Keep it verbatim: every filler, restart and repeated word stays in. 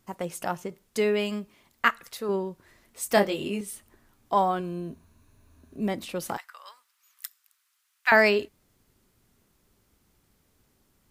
have they started doing actual studies on menstrual cycle. Very